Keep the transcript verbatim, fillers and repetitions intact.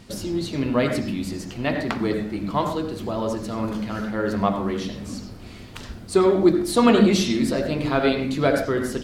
Serious human rights abuses connected with the conflict as well as its own counterterrorism operations. So with so many issues, I think having two experts such